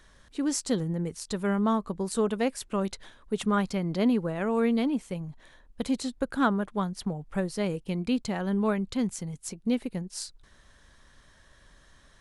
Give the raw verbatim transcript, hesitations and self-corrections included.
She was still in the midst of a remarkable sort of exploit, which might end anywhere or in anything, but it had become at once more prosaic in detail and more intense in its significance.